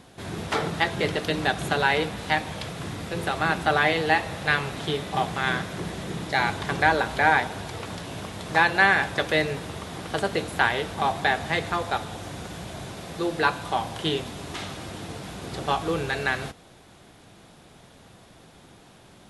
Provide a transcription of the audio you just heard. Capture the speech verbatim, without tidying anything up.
แพ็กเกจจะเป็นแบบสไลด์แพ็กซึ่งสามารถสไลด์และนำครีมออกมาจากทางด้านหลังได้ด้านหน้าจะเป็นพลาสติกใสออกแบบให้เข้ากับรูปลักษณ์ของครีมเฉพาะรุ่นนั้นๆ